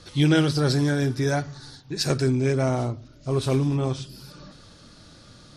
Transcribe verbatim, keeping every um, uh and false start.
Y una de nuestras señas de identidad es atender a, a los alumnos